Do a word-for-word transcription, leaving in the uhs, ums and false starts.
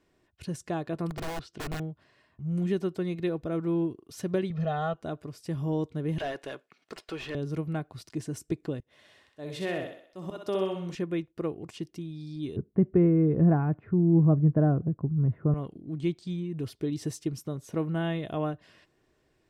přeskákat na druhou stranu. Můžete to někdy opravdu sebelíp hrát a prostě hold nevyhrajete, protože zrovna kostky se spikly. Takže tohleto může být pro určitý typy hráčů, hlavně teda jako myšleno u dětí, dospělí se s tím snad srovnají, ale